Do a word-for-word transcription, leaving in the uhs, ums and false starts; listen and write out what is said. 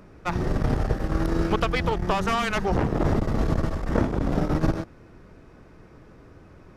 Mutta vituttaa se aina kun